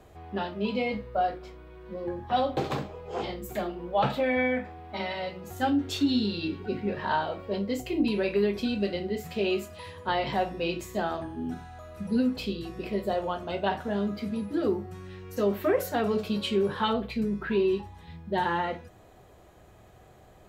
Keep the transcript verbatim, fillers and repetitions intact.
not needed but will help, and some water and some tea if you have. And this can be regular tea, but in this case I have made some blue tea because I want my background to be blue. So first I will teach you how to create that